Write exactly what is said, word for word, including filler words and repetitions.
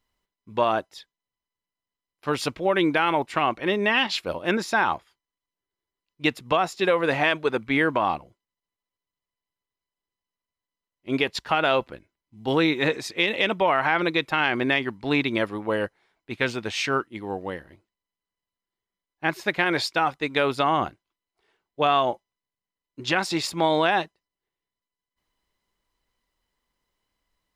but for supporting Donald Trump, and in Nashville, in the South, gets busted over the head with a beer bottle and gets cut open, bleed in, in a bar, having a good time, and now you're bleeding everywhere because of the shirt you were wearing. That's the kind of stuff that goes on. Well, Jussie Smollett